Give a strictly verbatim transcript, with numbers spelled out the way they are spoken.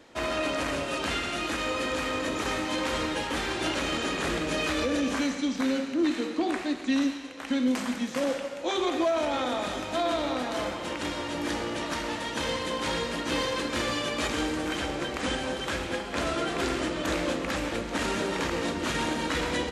Et c'est sous une pluie de confettis que nous vous disons au revoir. Ah.